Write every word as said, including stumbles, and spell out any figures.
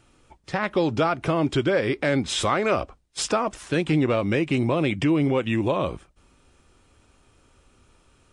tackle dot com today and sign up. Stop thinking about making money doing what you love.